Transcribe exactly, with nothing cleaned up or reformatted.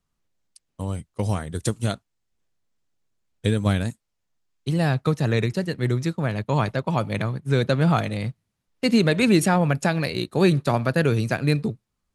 Rồi, câu hỏi được chấp nhận. Đấy là mày đấy. Ý là câu trả lời được chấp nhận mới đúng chứ không phải là câu hỏi tao có hỏi mày đâu. Giờ tao mới hỏi này. Thế thì mày biết vì sao mà mặt trăng lại có hình tròn và thay đổi hình dạng liên tục?